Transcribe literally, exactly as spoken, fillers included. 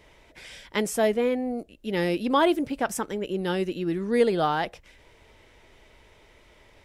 And so then, you know, you might even pick up something that you know that you would really like,